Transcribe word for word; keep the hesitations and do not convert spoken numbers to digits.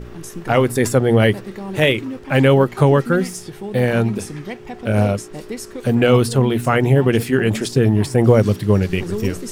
I would say something like, hey, I know we're coworkers, and uh, a no is totally fine here, but if you're interested and you're single, I'd love to go on a date with you.